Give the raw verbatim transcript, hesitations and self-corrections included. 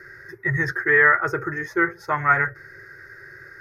in his career as a producer-songwriter.